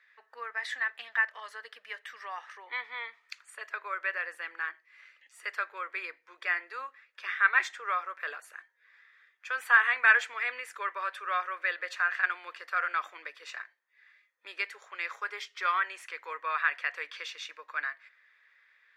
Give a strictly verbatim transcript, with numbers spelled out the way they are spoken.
گربه‌شونم اینقدر آزاده که بیاد تو راه رو. سه تا گربه داره ضمناً. سه تا گربه بوگندو که همش تو راه رو پلاسن. چون سرهنگ براش مهم نیست گربه ها تو راه رو ول بچرخن و موکتا رو ناخون بکشن. میگه تو خونه خودش جا نیست که گربه ها حرکتای کششی بکنن.